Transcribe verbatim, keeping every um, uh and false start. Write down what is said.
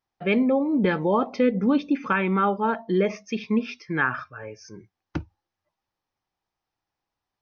Verwendung der Worte durch die Freimaurer lässt sich nicht nachweisen.